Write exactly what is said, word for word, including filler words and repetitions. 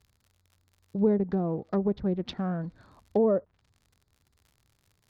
where to go or which way to turn, or